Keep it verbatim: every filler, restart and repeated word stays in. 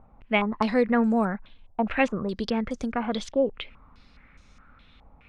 Then I heard no more, and presently began to think I had escaped.